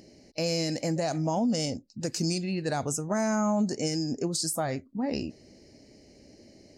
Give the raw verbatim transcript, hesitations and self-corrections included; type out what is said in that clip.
And in that moment, the community that I was around, and it was just like, wait,